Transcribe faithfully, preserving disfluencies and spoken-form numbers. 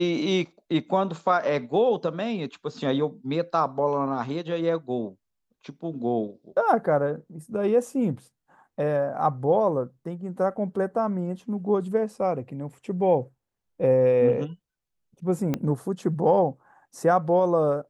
E, e, e quando fa... é gol também, é tipo assim, aí eu meto a bola na rede, aí é gol. Tipo um gol. Ah, cara, isso daí é simples. É, a bola tem que entrar completamente no gol adversário, que nem o futebol. É, Uhum. tipo assim, no futebol, se a bola